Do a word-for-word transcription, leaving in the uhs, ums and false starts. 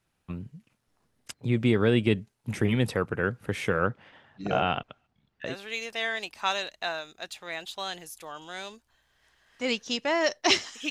you'd be a really good dream interpreter for sure. Yeah. Uh, I was reading there, and he caught a, um, a tarantula in his dorm room. Did he keep it? he